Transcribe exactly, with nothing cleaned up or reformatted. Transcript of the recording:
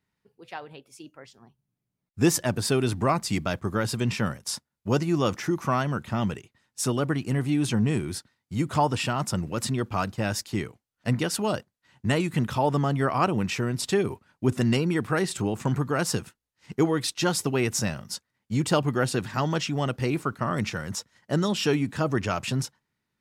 which I would hate to see personally. This episode is brought to you by Progressive Insurance. Whether you love true crime or comedy, celebrity interviews or news, you call the shots on what's in your podcast queue. And guess what? Now you can call them on your auto insurance too with the Name Your Price tool from Progressive. It works just the way it sounds. You tell Progressive how much you want to pay for car insurance, and they'll show you coverage options